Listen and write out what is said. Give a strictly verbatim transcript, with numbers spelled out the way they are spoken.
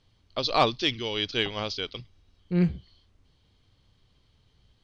Alltså allting går i tre gånger hastigheten. Mm.